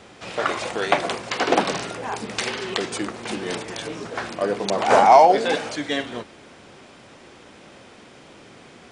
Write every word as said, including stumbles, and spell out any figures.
Fucking crazy. Yeah. Play two, two games. I got to put my. Wow. Two games.